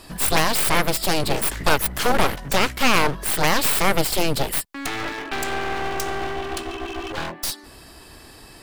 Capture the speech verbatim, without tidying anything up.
slash service changes. That's coda.com slash service changes.